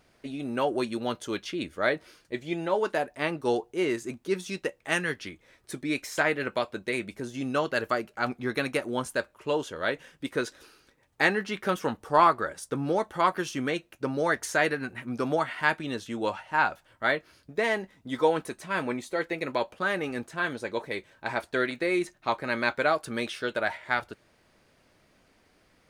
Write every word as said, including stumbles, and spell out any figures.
You know what you want to achieve, right? If you know what that end goal is, it gives you the energy to be excited about the day, because you know that if I, I'm, you're going to get one step closer, right? Because energy comes from progress. The more progress you make, the more excited and the more happiness you will have, right? Then you go into time. When you start thinking about planning and time, it's like, okay, I have thirty days. How can I map it out to make sure that I have the